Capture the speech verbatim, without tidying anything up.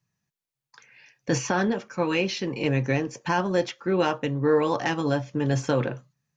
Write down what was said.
The son of Croatian immigrants, Pavelić grew up in rural Eveleth, Minnesota.